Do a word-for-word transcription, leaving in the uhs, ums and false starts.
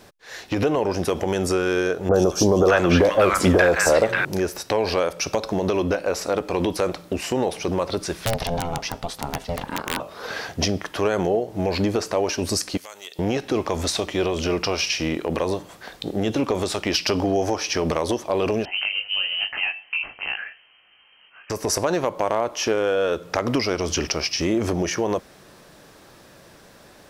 Jedyną różnicą pomiędzy najnowszymi modelami D X i D X R jest to, że w przypadku modelu D S R producent usunął sprzed matrycy filtr na lepsze postawę filtra A A, dzięki któremu możliwe stało się uzyskiwanie nie tylko wysokiej rozdzielczości obrazów, nie tylko wysokiej szczegółowości obrazów, ale również zastosowanie w aparacie tak dużej rozdzielczości wymusiło na